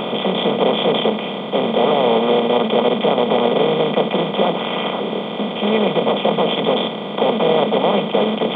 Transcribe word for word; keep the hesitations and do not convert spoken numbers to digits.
È un processo lento, nordamericano con la reina in cartreggia, tiene che passar por sitios completos, ¿no? Y que hay que